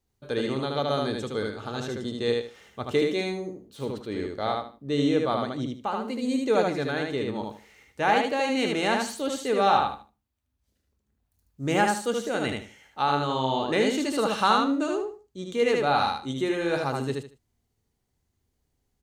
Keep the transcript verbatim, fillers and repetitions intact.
ったりいろんな方ねちょっと話を聞いて、まあ、経験則というかで言えば、まあ、一般的にってわけじゃないけれども大体ね目安としては目安としてはねあの練習でその半分いければいけるはずです。